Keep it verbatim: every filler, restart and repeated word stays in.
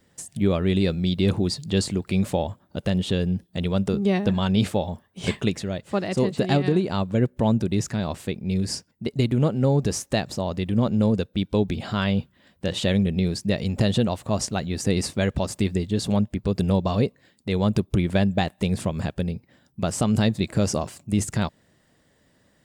you are really a media who's just looking for attention and you want to, yeah. the money for yeah. the clicks, right? For the so attention, the elderly yeah. are very prone to this kind of fake news. They, they do not know the steps or they do not know the people behind that sharing the news. Their intention, of course, like you say, is very positive. They just want people to know about it. They want to prevent bad things from happening. But sometimes because of this kind of